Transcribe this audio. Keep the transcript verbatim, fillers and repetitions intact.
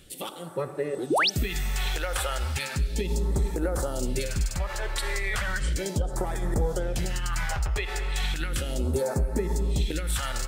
fucking party. Fit, pillars and fit, pillars and yeah. Just cry for them. Fit, pillars and yeah. Fit, pillars and